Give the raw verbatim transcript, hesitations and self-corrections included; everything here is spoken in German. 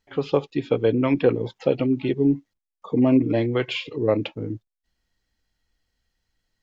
Microsoft die Verwendung der Laufzeitumgebung Common Language Runtime.